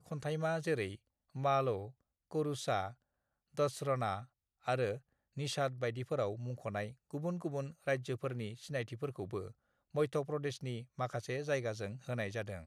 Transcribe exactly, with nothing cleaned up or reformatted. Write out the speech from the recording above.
खन्थाइमा जेरै मालव, करूषा, दसरना आरो निषाद बायदिफोराव मुंख'नाय गुबुन गुबुन राज्योफोरनि सिनायथिफोरखौबो मध्य प्रदेशनि माखासे जायगाजों होनाय जादों।